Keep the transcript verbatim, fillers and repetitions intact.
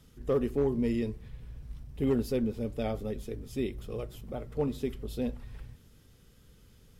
thirty-four million two hundred seventy-seven thousand eight hundred seventy-six. So that's about a twenty-six percent